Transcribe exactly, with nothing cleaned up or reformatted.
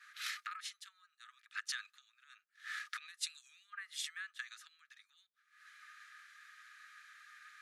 따로 신청은 여러분께 받지 않고 오늘은 동네 친구 응원해주시면 저희가 선물 드리고